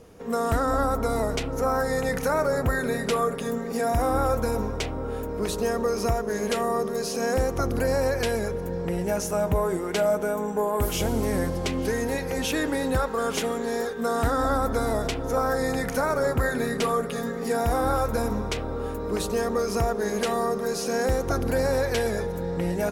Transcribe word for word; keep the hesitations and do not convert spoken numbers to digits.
Надо, твои нектары были горьким ядом. Пусть небо заберет весь этот бред. Меня с тобою рядом больше нет. Ты не ищи меня, прошу, не надо. Твои нектары были горьким ядом. Пусть небо заберет весь этот бред. Меня